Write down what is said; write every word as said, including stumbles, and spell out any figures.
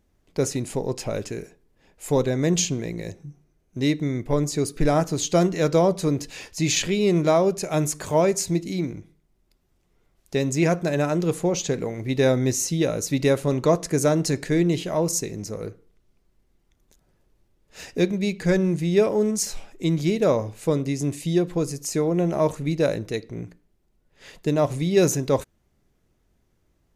das ihn verurteilte. Vor der Menschenmenge. Neben Pontius Pilatus stand er dort, und sie schrien laut: ans Kreuz mit ihm. Denn sie hatten eine andere Vorstellung, wie der Messias, wie der von Gott gesandte König aussehen soll. Irgendwie können wir uns in jeder von diesen vier Positionen auch wiederentdecken. Denn auch wir sind doch